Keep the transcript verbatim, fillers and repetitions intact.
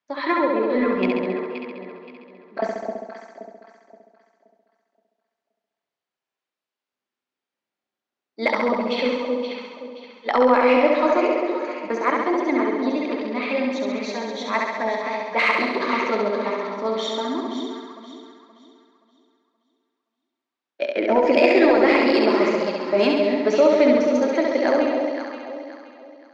صاحبه بيقول له هنا، بس لأ هو بيحبه. لأ هو حاجات حصلت، بس عارفة أنتِ لمّا بتيجي لِك أكنها حاجة مشوشة مش عارفة ده حقيقي حصل والّا ما حصلش، فاهمة؟ آآ هو في الآخر هو ده حقيقي اللي حصل، فاهم؟ بس هو في المسلسل في الأول